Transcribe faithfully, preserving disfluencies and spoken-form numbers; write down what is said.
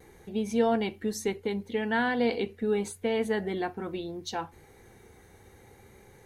Divisione più settentrionale e più estesa della provincia.